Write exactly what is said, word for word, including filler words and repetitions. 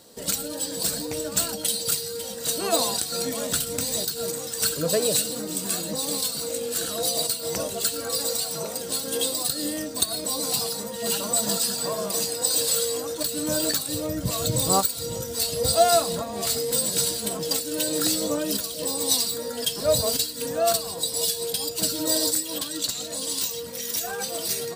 Ano sa inyo? Ha?